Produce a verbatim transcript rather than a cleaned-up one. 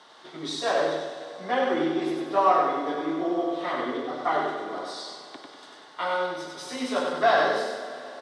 who said, memory is the diary that we all carry about with us. And Cesar Chavez